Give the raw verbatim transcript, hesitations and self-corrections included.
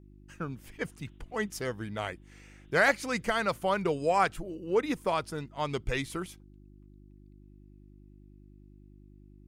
one hundred fifty points every night. They're actually kind of fun to watch. What are your thoughts on, on the Pacers?